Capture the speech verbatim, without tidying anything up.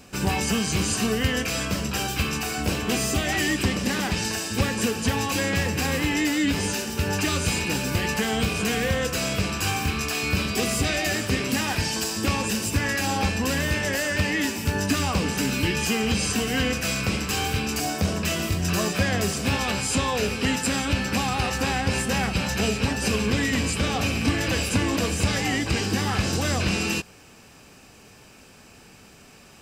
Crosses the street, the saving cat went to Johnny Hayes just to make it fit. The saving cat doesn't stay up late, cause it needs to sleep. Oh, there's none so beaten path as that, or winter leads the critic to the saving cat. Well,